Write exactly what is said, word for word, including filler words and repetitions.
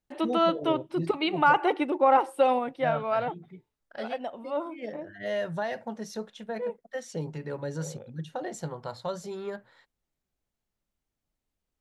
Tu, tu, tu, tu, tu me Desculpa. mata aqui do coração aqui Não, a agora. gente, a Ah, gente não, tem vou- que, é, vai acontecer o que tiver que acontecer, entendeu? Mas assim, como eu te falei, você não tá sozinha.